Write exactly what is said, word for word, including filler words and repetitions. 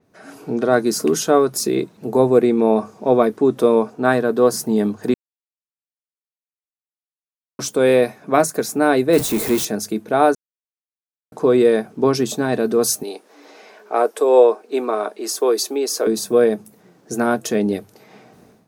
Dragi slušaoci, govorimo ovaj put o najradosnijem hrišćanstvu, što je Vaskrs najveći hrišćanski praznik, koji je Božić najradosniji, a to ima i svoj smisao i svoje značenje.